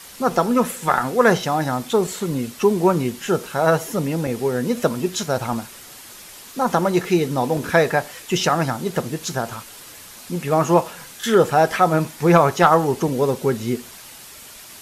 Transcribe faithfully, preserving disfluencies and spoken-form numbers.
那咱们就反过来想想，这次你中国你制裁四名美国人，你怎么去制裁他们？那咱们也可以脑洞开一开，就想一想你怎么去制裁他。你比方说制裁他们不要加入中国的国籍，